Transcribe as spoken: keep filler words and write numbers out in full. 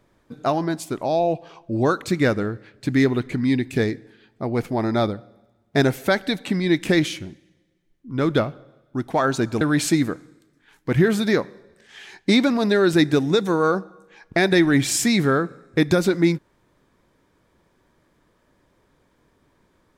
elements that all work together to be able to communicate uh, with one another. And effective communication, no duh, requires a del- receiver. But here's the deal. Even when there is a deliverer and a receiver, it doesn't mean